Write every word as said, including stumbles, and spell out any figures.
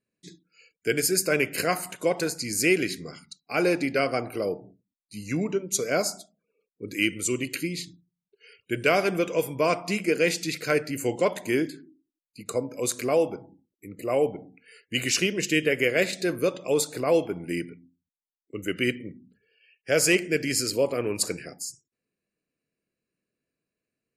Denn es ist eine Kraft Gottes, die selig macht, alle, die daran glauben, die Juden zuerst und ebenso die Griechen. Denn darin wird offenbart die Gerechtigkeit, die vor Gott gilt, die kommt aus Glauben, in Glauben. Wie geschrieben steht, der Gerechte wird aus Glauben leben. Und wir beten, Herr, segne dieses Wort an unseren Herzen.